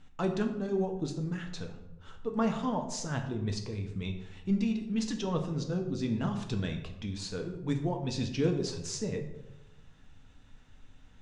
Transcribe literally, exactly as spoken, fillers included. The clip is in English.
I don't know what was the matter, but my heart sadly misgave me. Indeed, Mister Jonathan's note was enough to make it do so, with what Missus Jervis had said.